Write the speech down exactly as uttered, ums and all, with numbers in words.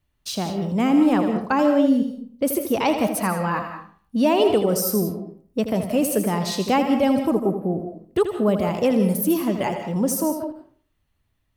shaye na miyagun ƙwayoyi da suke aikatawa, yayin da wasu yakan kai su ga shiga gidan kurkuku duk kuwa da irin nasihar da ake musu.